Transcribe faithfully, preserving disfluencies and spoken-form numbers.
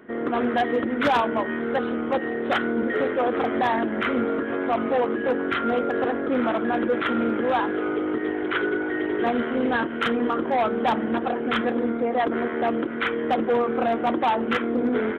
I'm not in the realm, special but check, because you're a damn dream. From board to make a prasima, I'm not listening to us. nineteen ninety, my cord, dumb, never seen the cerebral stab, tabor, press, a ball,